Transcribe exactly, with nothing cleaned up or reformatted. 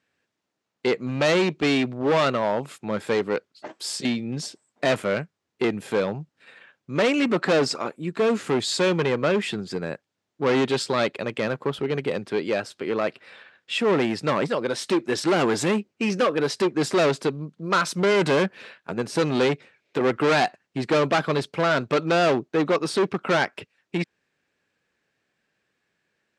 It may be one of my favorite scenes ever in film, mainly because uh, you go through so many emotions in it, where you're just like, and again, of course, we're going to get into it, yes, but you're like, surely he's not. He's not going to stoop this low, is he? He's not going to stoop this low as to mass murder. And then suddenly, the regret. He's going back on his plan. But no, they've got the super crack. He's